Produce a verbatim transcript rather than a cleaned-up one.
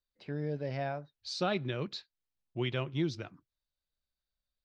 criteria they have? Side note, we don't use them.